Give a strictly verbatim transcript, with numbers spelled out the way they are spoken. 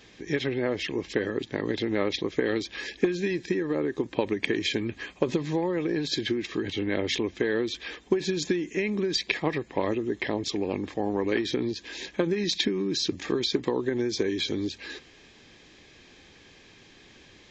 International Affairs, now International Affairs, is the theoretical publication of the Royal Institute for International Affairs, which is the English counterpart of the Council on Foreign Relations, and these two subversive organizations